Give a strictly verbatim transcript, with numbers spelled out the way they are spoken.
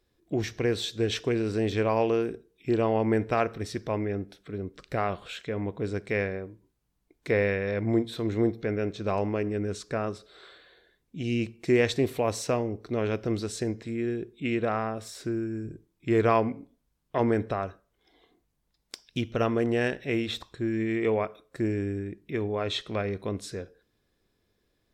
os preços das coisas em geral irão aumentar, principalmente, por exemplo, de carros, que é uma coisa que é, que é muito, somos muito dependentes da Alemanha nesse caso, e que esta inflação que nós já estamos a sentir irá, se, irá aumentar. E para amanhã é isto que eu, que eu acho que vai acontecer.